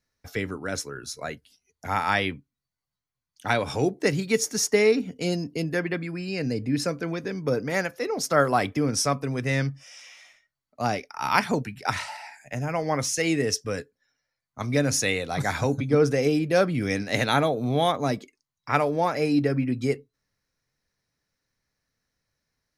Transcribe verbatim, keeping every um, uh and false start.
favorite wrestlers. Like I, I hope that he gets to stay in, in W W E and they do something with him. But man, if they don't start like doing something with him, like I hope he, and I don't want to say this, but I'm going to say it. Like, I hope he goes to A E W and, and I don't want like, I don't want A E W to get